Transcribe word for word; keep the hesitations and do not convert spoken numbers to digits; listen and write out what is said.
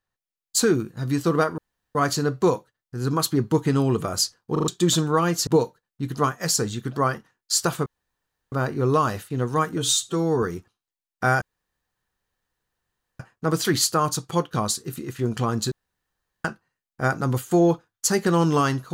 Two, have you thought about writing a book? There must be a book in all of us. Or do some writing. Book. You could write essays. You could write stuff about your life. You know, write your story. Uh, number three, start a podcast if, if you're inclined to that. Uh, number four, take an online course.